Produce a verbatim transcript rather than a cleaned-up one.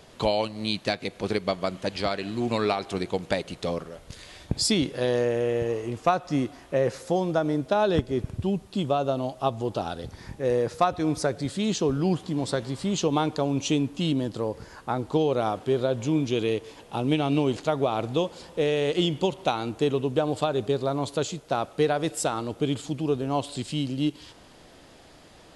cognita che potrebbe avvantaggiare l'uno o l'altro dei competitor? Sì, eh, infatti è fondamentale che tutti vadano a votare. Eh, fate un sacrificio, l'ultimo sacrificio, manca un centimetro ancora per raggiungere almeno a noi il traguardo, eh, è importante, lo dobbiamo fare per la nostra città, per Avezzano, per il futuro dei nostri figli.